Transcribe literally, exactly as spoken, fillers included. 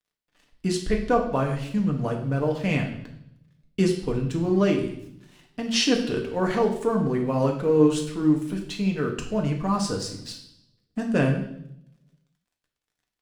is picked up by a human-like metal hand, is put into a lathe, and shifted or held firmly while it goes through fifteen or twenty processes. And then